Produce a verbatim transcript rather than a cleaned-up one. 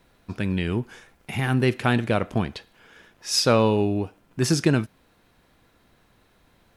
something new, and they've kind of got a point. So this is going to